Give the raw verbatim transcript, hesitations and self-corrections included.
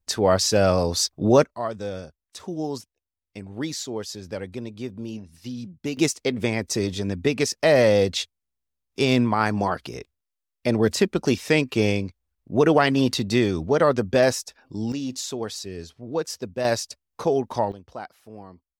to ourselves, what are the tools and resources that are going to give me the biggest advantage and the biggest edge in my market? And we're typically thinking, what do I need to do? What are the best lead sources? What's the best cold calling platform